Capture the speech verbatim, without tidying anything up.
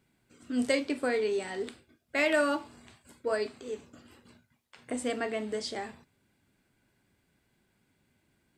thirty-four real. Pero, worth it. Kasi maganda siya.